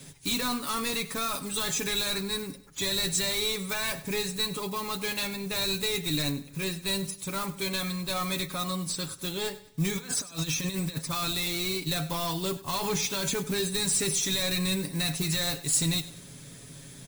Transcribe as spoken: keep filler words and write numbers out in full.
İran-Amerika müzakirələrinin gələcəyi və Prezident Obama dönəmində əldə edilən, Prezident Trump dönəmində Amerikanın çıxdığı nüvə sazişinin də taleyi ilə bağlı ABŞ-dakı prezident seçkilərinin nəticəsini